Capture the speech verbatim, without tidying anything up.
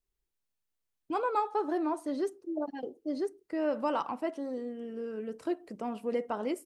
Non, non, non, pas vraiment. C'est juste, euh, c'est juste que, voilà, en fait, le, le truc dont je voulais parler,